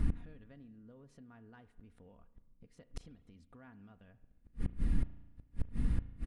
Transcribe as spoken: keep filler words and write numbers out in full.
heard of any Lois in my life before, except Timothy's grandmother.